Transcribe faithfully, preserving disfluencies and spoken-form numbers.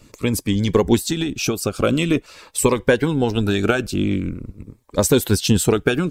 в принципе, и не пропустили, счет сохранили. сорок пять минут можно доиграть, и остается в течение сорок пять минут